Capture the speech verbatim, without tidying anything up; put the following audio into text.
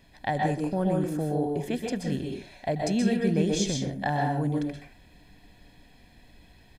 Uh, they're calling for effectively a deregulation uh, when it